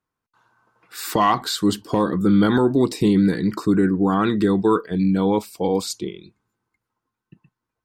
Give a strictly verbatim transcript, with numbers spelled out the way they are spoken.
Fox was part of the memorable team that included Ron Gilbert and Noah Falstein.